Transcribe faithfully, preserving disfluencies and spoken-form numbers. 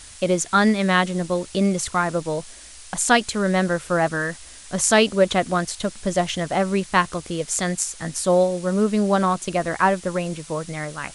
It is unimaginable, indescribable, a sight to remember forever, a sight which at once took possession of every faculty of sense and soul, removing one altogether out of the range of ordinary life.